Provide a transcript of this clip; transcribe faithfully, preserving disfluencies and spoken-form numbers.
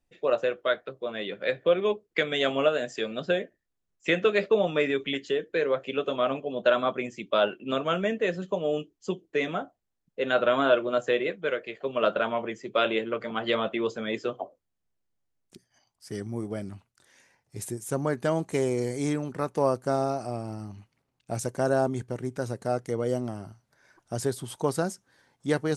por hacer pactos con ellos. Es algo que me llamó la atención, no sé. Siento que es como medio cliché, pero aquí lo tomaron como trama principal. Normalmente eso es como un subtema en la trama de alguna serie, pero aquí es como la trama principal y es lo que más llamativo se me hizo. Sí, es muy bueno. Este, Samuel, tengo que ir un rato acá a, a sacar a mis perritas acá que vayan a, a hacer sus cosas. Y ya pues